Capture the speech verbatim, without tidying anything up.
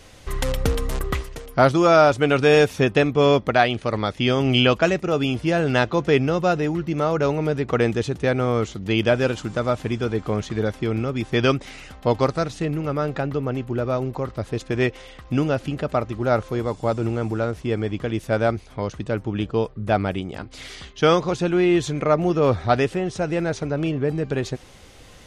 As dúas menos dez, tempo para información local e provincial na COPE nova de última hora. Un home de corenta e sete anos de idade resultaba ferido de consideración no Vicedo ao cortarse nunha man cando manipulaba un cortacéspede nunha finca particular. Foi evacuado nunha ambulancia medicalizada ao Hospital Público da Mariña. Son José Luis Ramudo. A defensa de Ana Sandamil vende presente